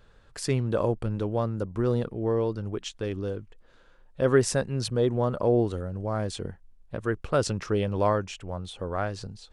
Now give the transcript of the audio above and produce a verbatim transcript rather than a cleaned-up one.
seemed to open to one the brilliant world in which they lived. Every sentence made one older and wiser. Every pleasantry enlarged one's horizons.